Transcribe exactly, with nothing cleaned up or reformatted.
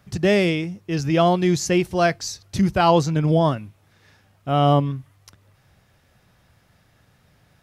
Today is the all-new Saflex two thousand one. Um,